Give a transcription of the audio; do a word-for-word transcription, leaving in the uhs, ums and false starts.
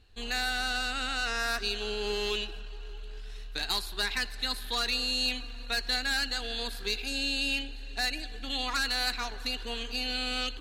نائمون فأصبحت كالصريم فتنادوا مصبحين أن اغدوا على حرثكم إن